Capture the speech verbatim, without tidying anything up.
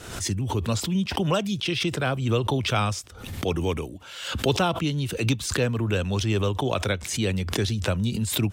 Si důchod na sluníčku mladí Češi tráví velkou část pod vodou. Potápění v egyptském Rudém moři je velkou atrakcí a někteří tamní instruktoři